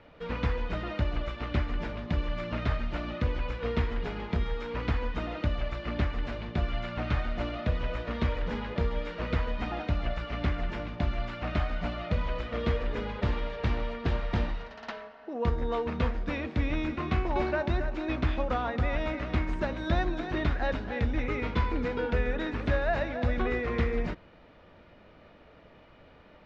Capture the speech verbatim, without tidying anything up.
والله ودفت فيه وخدتني بحور عينيه، سلمت القلب ليه من غير ازاي وليه.